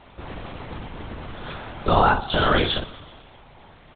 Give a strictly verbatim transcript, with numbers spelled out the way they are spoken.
The Last Generation.